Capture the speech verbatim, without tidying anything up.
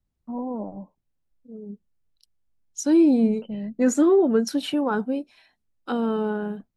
哦嗯，所以，OK，有时候我们出去玩会，呃，